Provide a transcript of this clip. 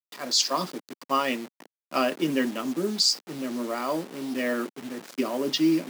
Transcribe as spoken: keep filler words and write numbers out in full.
catastrophic decline uh, in their numbers, in their morale, in their in their theology. I